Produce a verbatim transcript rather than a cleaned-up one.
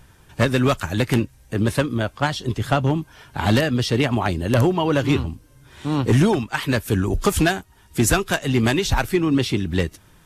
هذا الواقع، لكن ما قاعش انتخابهم على مشاريع معينه لا هما ولا غيرهم. مم. اليوم احنا في وقفنا في زنقه اللي مانيش عارفين وين ماشي البلاد.